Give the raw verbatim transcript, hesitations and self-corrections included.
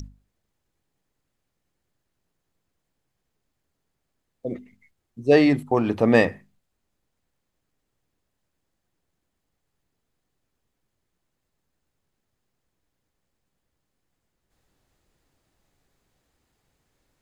زي الفل تمام.